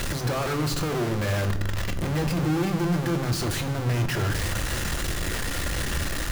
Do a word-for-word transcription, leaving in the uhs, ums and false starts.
His daughter was totally mad, and yet he believed in the goodness of human nature.